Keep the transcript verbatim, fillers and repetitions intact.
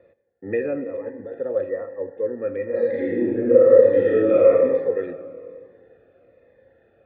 Més endavant va treballar autònomament en el sistema de transmissió de ràdio sobre el